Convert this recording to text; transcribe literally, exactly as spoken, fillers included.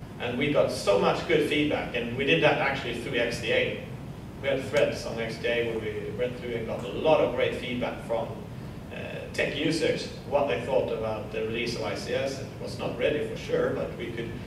And we got so much good feedback, and we did that actually through X D A. We had threads on X D A where we went through and got a lot of great feedback from uh, tech users, what they thought about the release of I C S. It was not ready for sure, but we could